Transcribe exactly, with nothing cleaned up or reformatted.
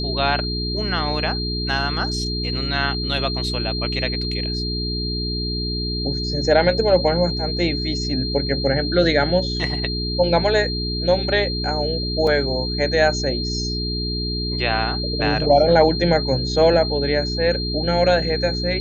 jugar una hora nada más en una nueva consola, cualquiera que tú quieras? Uf, sinceramente me lo pones bastante difícil, porque por ejemplo, digamos, pongámosle nombre a un juego, G T A seis. Ya, claro. Jugar en la última consola podría ser una hora de G T A seis